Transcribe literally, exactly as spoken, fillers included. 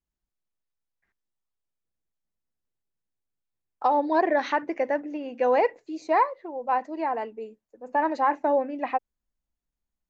اه، مرة حد كتب لي جواب فيه شعر وبعتولي على البيت، بس انا مش عارفة هو مين اللي